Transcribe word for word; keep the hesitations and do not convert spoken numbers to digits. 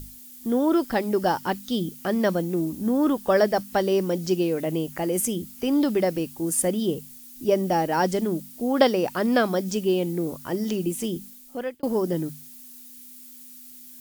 ನೂರು ಖಂಡುಗ ಅಕ್ಕಿ ಅನ್ನವನ್ನು ನೂರು ಕೊಳದಪ್ಪಲೆ ಮಜ್ಜಿಗೆಯೊಡನೆ ಕಲೆಸಿ ತಿಂದು ಬಿಡಬೇಕು ಸರಿಯೇ ಎಂದ ರಾಜನು ಕೂಡಲೇ ಅನ್ನ ಮಜ್ಜಿಗೆಯನ್ನು ಅಲ್ಲಿಡಿಸಿ ಹೊರಟು ಹೋದನು.